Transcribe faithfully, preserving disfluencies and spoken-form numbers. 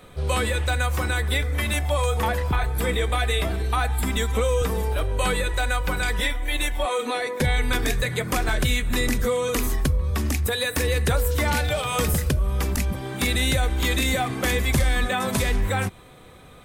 Boy, you turn up and give me the pose. Hot, hot with your body, hot with your clothes. The boy, you turn up and give me the pose. My girl, let me take you for the evening cruise. Tell you say you just can't lose. Giddy up, giddy up, baby girl, don't get confused.